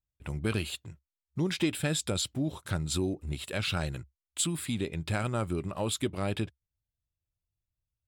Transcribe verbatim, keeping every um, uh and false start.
berichten. Nun steht fest, das Buch kann so nicht erscheinen. Zu viele Interna würden ausgebreitet,